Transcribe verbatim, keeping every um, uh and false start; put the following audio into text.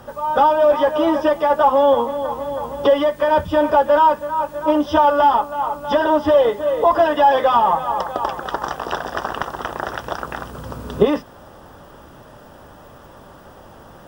दावे और यकीन से कहता हूँ कि ये करप्शन का दरख्त इंशाअल्लाह जड़ों से उखड़ जाएगा। इस